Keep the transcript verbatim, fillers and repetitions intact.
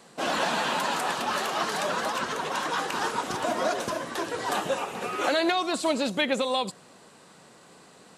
And I know this one's as big as a love